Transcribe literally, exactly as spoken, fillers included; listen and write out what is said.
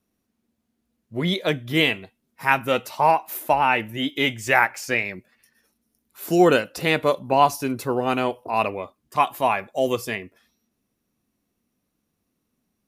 We again have the top five the exact same. Florida, Tampa, Boston, Toronto, Ottawa. Top five, all the same.